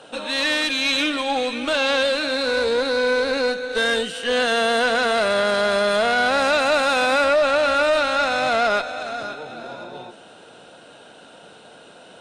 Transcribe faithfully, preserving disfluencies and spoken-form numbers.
ذل من تشاء